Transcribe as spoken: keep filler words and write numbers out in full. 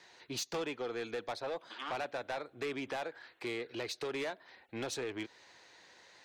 históricos del, del pasado, uh-huh. para tratar de evitar que la historia no se desvirtúe.